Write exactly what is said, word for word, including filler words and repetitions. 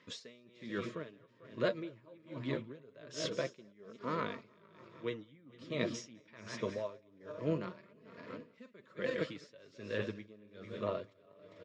of saying to your friend, "Let me help you get rid of that speck in your eye," when you can't see past the log in your own eye. "Hypocrite," he says in the, at the beginning of uh,